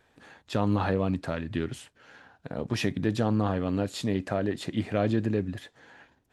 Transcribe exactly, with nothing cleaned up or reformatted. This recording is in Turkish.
canlı hayvan ithal ediyoruz. E, bu şekilde canlı hayvanlar Çin'e ithal, şey, ihraç edilebilir.